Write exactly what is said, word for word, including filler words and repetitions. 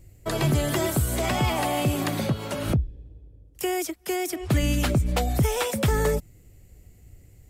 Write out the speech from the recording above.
Could you, could you please, please don't.